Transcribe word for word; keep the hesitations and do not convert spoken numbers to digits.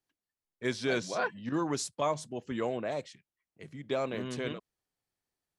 It's just like, you're responsible for your own action. If you down there mm-hmm. tearing up